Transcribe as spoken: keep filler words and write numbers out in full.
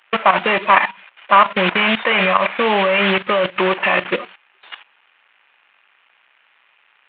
反对派，把普京被描述为一个独裁者。